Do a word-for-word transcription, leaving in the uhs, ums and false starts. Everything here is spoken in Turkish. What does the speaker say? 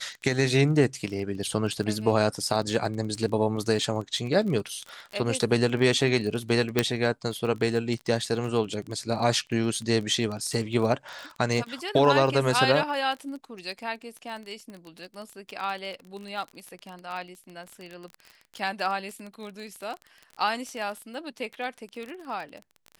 geleceğini de etkileyebilir. Sonuçta biz bu Evet. hayata sadece annemizle babamızla yaşamak için gelmiyoruz. Evet. Sonuçta belirli bir yaşa geliyoruz. Belirli bir yaşa geldikten sonra belirli ihtiyaçlarımız olacak. Mesela aşk duygusu diye bir şey var, sevgi var. Hani Tabii canım, oralarda herkes ayrı mesela hayatını kuracak. Herkes kendi eşini bulacak. Nasıl ki aile bunu yapmışsa, kendi ailesinden sıyrılıp kendi ailesini kurduysa, aynı şey aslında bu tekrar tekerrür hali.